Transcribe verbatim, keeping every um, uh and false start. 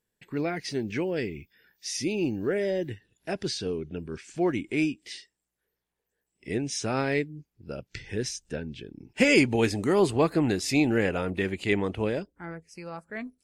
Relax and enjoy Seeing Red, episode number forty-eight, Inside the Piss Dungeon. Hey, boys and girls, welcome to Seeing Red. I'm David K. Montoya. I'm Rebecca C. Lofgren.